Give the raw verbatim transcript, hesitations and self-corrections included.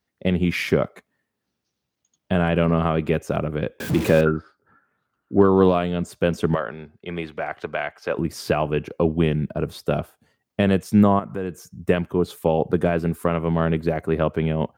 and he's shook. And I don't know how he gets out of it because we're relying on Spencer Martin in these back-to-backs to at least salvage a win out of stuff. And it's not that it's Demko's fault. The guys in front of him aren't exactly helping out.